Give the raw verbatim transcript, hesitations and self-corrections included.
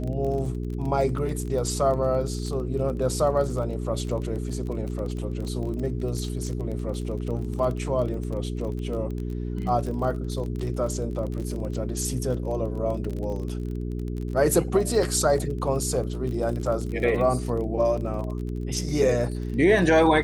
move, migrate their servers. So, you know, their servers is an infrastructure, a physical infrastructure. So we make those physical infrastructure, virtual infrastructure at a Microsoft data center pretty much, and it's seated all around the world. Right? It's a pretty exciting concept, really, and it has been it around for a while now. Yeah. Do you enjoy working